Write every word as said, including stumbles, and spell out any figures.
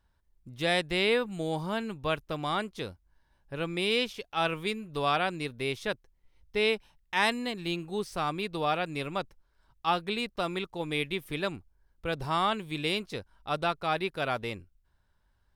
जयदेव मोहन वर्तमान च रमेश अरविंद द्वारा निर्देशत ते एन. लिंगुसामी द्वारा निर्मत अगली तमिल कॉमेडी फिल्म प्रधान विलेन च अदाकारी करा दे न।